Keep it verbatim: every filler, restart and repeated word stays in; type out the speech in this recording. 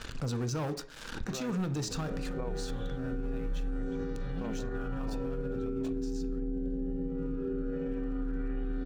As a result, the children of this type become used to their age.